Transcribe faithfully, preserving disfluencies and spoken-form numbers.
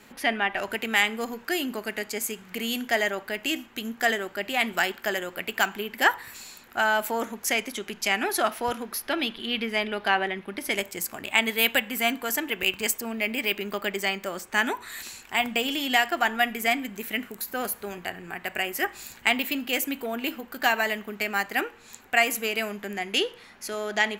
Hooks అన్నమాట. ఒకటి mango hook, ఇంకొకటి వచ్చేసి గ్రీన్ కలర్ ఒకటి, పింక్ కలర్ ఒకటి అండ్ వైట్ కలర్ ఒకటి, కంప్లీట్గా ఫోర్ హుక్స్ అయితే చూపించాను. సో ఆ ఫోర్ హుక్స్తో మీకు ఈ డిజైన్లో కావాలనుకుంటే సెలెక్ట్ చేసుకోండి. అండ్ రేపటి డిజైన్ కోసం వెయిట్ చేస్తూ ఉండండి, రేపు ఇంకొక డిజైన్తో వస్తాను. అండ్ డైలీ ఇలాగ one one design with different హుక్స్తో వస్తూ ఉంటానన్నమాట price. And if in case మీకు ఓన్లీ హుక్ కావాలనుకుంటే మాత్రం ప్రైస్ వేరే ఉంటుందండి. సో దాని